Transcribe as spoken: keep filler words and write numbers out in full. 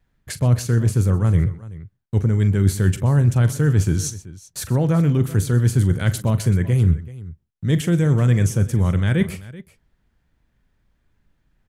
Xbox services are running. Open a Windows search bar and type services. Scroll down and look for services with Xbox in the game. Make sure they're running and set to automatic.